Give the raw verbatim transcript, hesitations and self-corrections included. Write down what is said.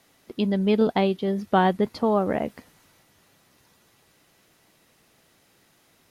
in the Middle Ages by the Tuareg.